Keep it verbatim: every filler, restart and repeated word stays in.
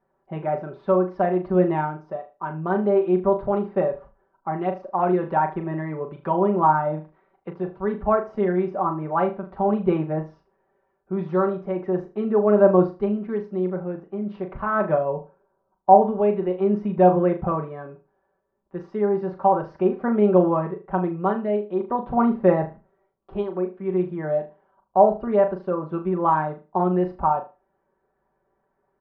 Hey guys, I'm so excited to announce that on Monday, April twenty-fifth, our next audio documentary will be going live. It's a three-part series on the life of Tony Davis, whose journey takes us into one of the most dangerous neighborhoods in Chicago, all the way to the N C double A podium. The series is called Escape from Inglewood, coming Monday, April twenty-fifth. Can't wait for you to hear it. All three episodes will be live on this pod.